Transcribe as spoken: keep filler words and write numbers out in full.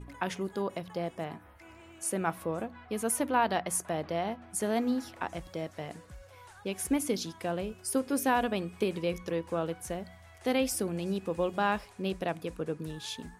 a žlutou F D P. Semafor je zase vláda S P D, Zelených a F D P. Jak jsme si říkali, jsou to zároveň ty dvě trojkoalice, které jsou nyní po volbách nejpravděpodobnější.